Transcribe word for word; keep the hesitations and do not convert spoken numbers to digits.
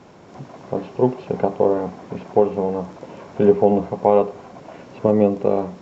конструкция, которая использована в телефонных аппаратах с момента